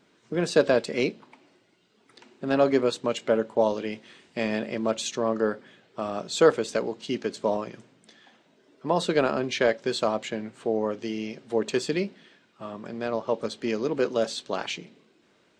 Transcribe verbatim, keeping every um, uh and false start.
We're going to set that to eight, and that'll give us much better quality and a much stronger uh, surface that will keep its volume. I'm also going to uncheck this option for the vorticity, um, and that'll help us be a little bit less splashy.